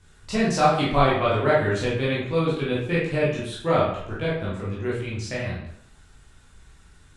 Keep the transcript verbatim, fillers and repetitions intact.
Tents occupied by the wreckers had been enclosed in a thick hedge of scrub to protect them from the drifting sand.